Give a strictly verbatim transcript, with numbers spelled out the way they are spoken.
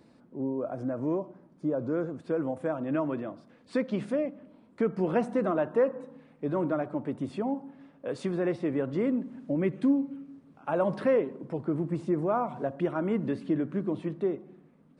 ou Aznavour, qui à deux seuls vont faire une énorme audience. Ce qui fait que pour rester dans la tête, et donc dans la compétition, euh, si vous allez chez Virgin, on met tout à l'entrée pour que vous puissiez voir la pyramide de ce qui est le plus consulté.